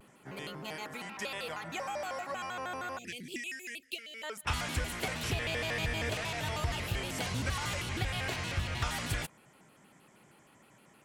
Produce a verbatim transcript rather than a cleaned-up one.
Every day on your own, and here it goes. I'm just a kid, and all I can is a nightmare. I'm just